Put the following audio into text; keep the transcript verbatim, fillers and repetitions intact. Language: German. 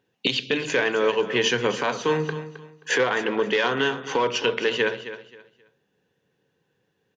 Ich bin für eine europäische Verfassung, für eine moderne, fortschrittliche